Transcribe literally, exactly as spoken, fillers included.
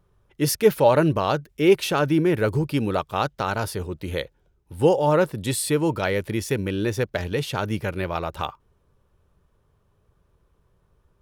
اس کے فوراً بعد ایک شادی میں رگھو کی ملاقات تارا سے ہوتی ہے، وہ عورت جس سے وہ گایتری سے ملنے سے پہلے شادی کرنے والا تھا۔